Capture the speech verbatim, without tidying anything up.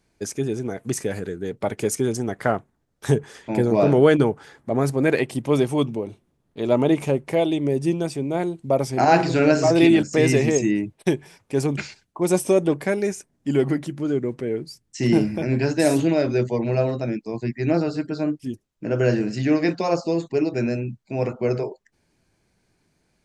Es que se hacen, a- es que ajedrez de parques que se hacen acá, que ¿Cómo son como, cuál? bueno, vamos a poner equipos de fútbol. El América de Cali, Medellín Nacional, Barcelona, Ah, que son en Real las Madrid y el esquinas. Sí, sí, P S G, sí. que son cosas todas locales y luego equipos europeos. Sí, en mi casa teníamos uno de, de Fórmula uno también, todos ficticios. No, esos siempre son Sí. meras operaciones. Sí, yo creo que en todas las cosas pues los venden como recuerdo